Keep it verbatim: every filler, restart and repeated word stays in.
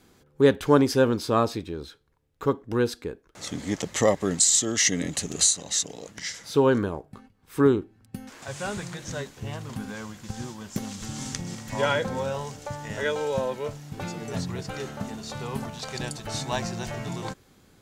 We had twenty-seven sausages, cooked brisket. So you get the proper insertion into the sausage. Soy milk, fruit. I found a good-sized pan over there. We could do it with some yeah, olive I, oil. And I got a little olive oil. Some of that brisket in a stove. We're just going to have to slice it up into little...